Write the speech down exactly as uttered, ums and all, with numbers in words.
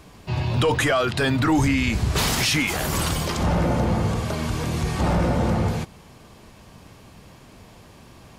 dokiaľ ten druhý žije.